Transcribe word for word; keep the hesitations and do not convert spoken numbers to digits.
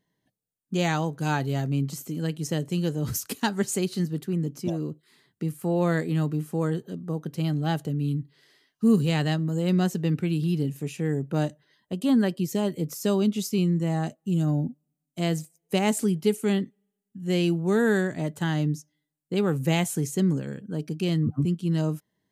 Yeah. Oh God. Yeah. I mean, just th- like you said, think of those conversations between the two yeah. before, you know, before Bo-Katan left. I mean, whew, yeah, that they must have been pretty heated for sure. But again, like you said, it's so interesting that, you know, as vastly different they were at times, they were vastly similar. Like, again, mm-hmm. thinking of